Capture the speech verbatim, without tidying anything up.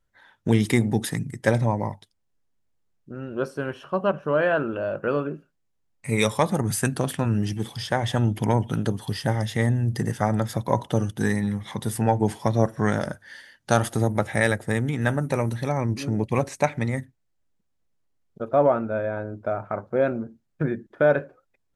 والكيك بوكسنج، التلاتة مع بعض. مم، بس مش خطر شوية الرياضة دي؟ هي خطر، بس انت اصلا مش بتخشها عشان بطولات، انت بتخشها عشان تدافع عن نفسك اكتر، ت- يعني لو اتحطيت في موقف خطر آه، تعرف تظبط حالك، فاهمني؟ انما انت لو داخلها على مش مم. بطولات تستحمل يعني. ده طبعا، ده يعني انت حرفيا بتتفرد.